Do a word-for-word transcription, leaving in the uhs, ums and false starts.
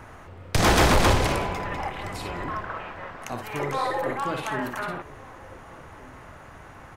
Of course, the question